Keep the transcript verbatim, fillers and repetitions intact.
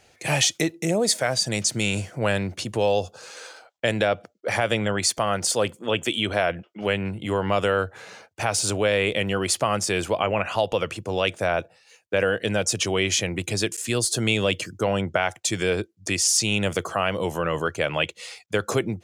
Gosh, it, it always fascinates me when people end up having the response like like that you had when your mother passes away, and your response is, well, I want to help other people like that that are in that situation, because it feels to me like you're going back to the the scene of the crime over and over again. Like there couldn't